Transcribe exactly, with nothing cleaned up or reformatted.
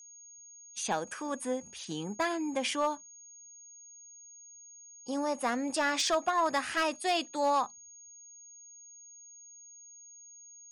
小兔子平淡地说：因为咱们家受报的害最多。